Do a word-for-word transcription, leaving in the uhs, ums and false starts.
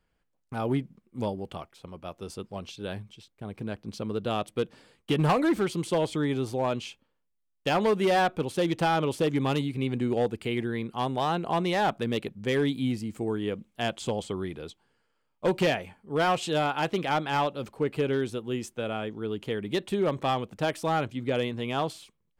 Uh, we well, we'll talk some about this at lunch today, just kind of connecting some of the dots. But getting hungry for some Salsaritas lunch, download the app. It'll save you time. It'll save you money. You can even do all the catering online on the app. They make it very easy for you at Salsaritas. Okay, Roush, uh, I think I'm out of quick hitters, at least that I really care to get to. I'm fine with the text line. If you've got anything else,